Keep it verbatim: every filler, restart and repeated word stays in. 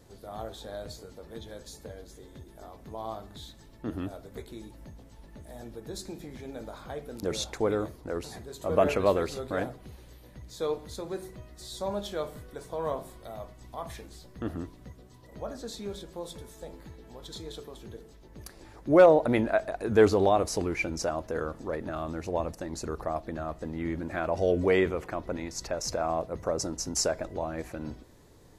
There's the R S S, there's the widgets, there's the uh, blogs, mm-hmm. uh, the wiki. And with this confusion and the hype and there's the, Twitter, there's, there's Twitter, a bunch of others, Facebook, right? Yeah. So, so with so much of plethora of uh, options, mm-hmm. what is a C E O supposed to think? What's a C E O supposed to do? Well, I mean, uh, there's a lot of solutions out there right now, and there's a lot of things that are cropping up, and you even had a whole wave of companies test out a presence in Second Life and